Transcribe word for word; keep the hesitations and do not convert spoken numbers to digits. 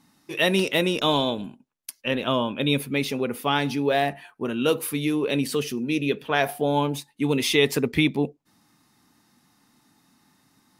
Any any um any um any information where to find you at, where to look for you, any social media platforms you want to share to the people?